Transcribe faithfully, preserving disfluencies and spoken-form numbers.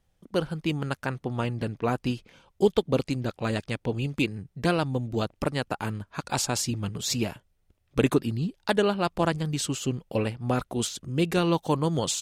berhenti menekan pemain dan pelatih untuk bertindak layaknya pemimpin dalam membuat pernyataan hak asasi manusia. Berikut ini adalah laporan yang disusun oleh Markus Megalokonomos